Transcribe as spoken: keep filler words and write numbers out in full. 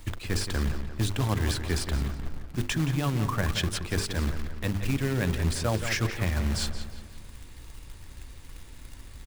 It kissed him, his daughters kissed him, the two young Cratchits kissed him, and Peter and himself shook hands.